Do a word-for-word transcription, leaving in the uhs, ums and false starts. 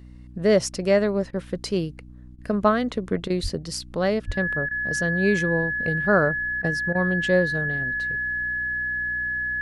This, together with her fatigue, combined to produce a display of temper as unusual in her as Mormon Joe's own attitude.